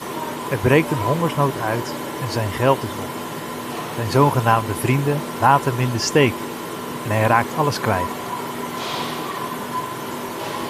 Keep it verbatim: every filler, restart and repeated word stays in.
Er breekt een hongersnood uit en zijn geld is op. Zijn zogenaamde vrienden laten hem in de steek en hij raakt alles kwijt.